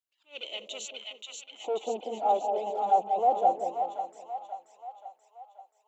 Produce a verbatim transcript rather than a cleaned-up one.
And just, and just, so thinking of, of legends.